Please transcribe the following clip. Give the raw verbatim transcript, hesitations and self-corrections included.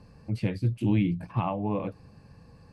目前是足以 cover